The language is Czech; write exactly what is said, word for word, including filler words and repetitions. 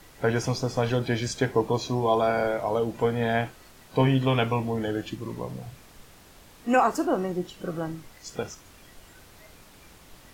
takže jsem se snažil těžit z těch kokosů, ale, ale úplně to jídlo nebyl můj největší problém. Ne. No a co byl největší problém? Stres.